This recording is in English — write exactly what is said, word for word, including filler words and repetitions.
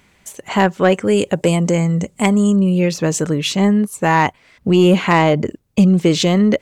have likely abandoned any New Year's resolutions that we had envisioned